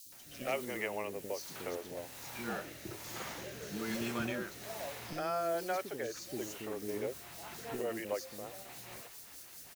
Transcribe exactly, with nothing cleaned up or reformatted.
I was going to get one of the books too as well. Sure. You want to leave one here? Uh, no, it's okay. Signature was needed. Whoever you'd like to sign.